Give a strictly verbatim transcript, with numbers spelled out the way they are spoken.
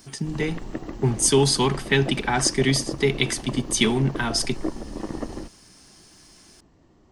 und so sorgfältig ausgerüstete Expedition ausgetragen.